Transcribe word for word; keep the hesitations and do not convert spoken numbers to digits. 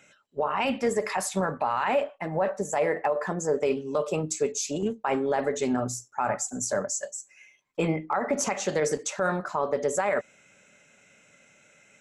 Why does a customer buy, and what desired outcomes are they looking to achieve by leveraging those products and services? In architecture, there's a term called the desire.